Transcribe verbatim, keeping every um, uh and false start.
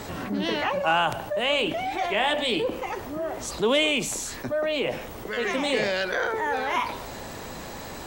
Uh, hey, Gabby. It's Luis. Maria. Hey, come here.